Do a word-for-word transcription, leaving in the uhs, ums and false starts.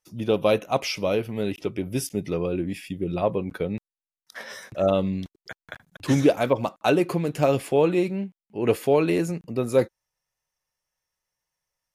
wieder weit abschweifen, weil ich glaube, ihr wisst mittlerweile, wie viel wir labern können, ähm, tun wir einfach mal alle Kommentare vorlegen oder vorlesen und dann sagt